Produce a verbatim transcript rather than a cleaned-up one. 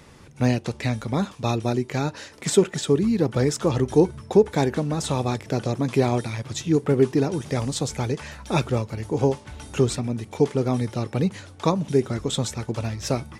नयाँ तथ्याङ्कमा बालबालिका, किशोर किशोरी र वयस्कहरूको खोप कार्यक्रममा सहभागिता दरमा गिरावट आएपछि यो प्रवृत्तिलाई उल्ट्याउन संस्थाले आग्रह गरेको हो। फ्लू सम्बन्धी खोप लगाउने दर पनि कम हुँदै गएको संस्थाको भनाइ छ।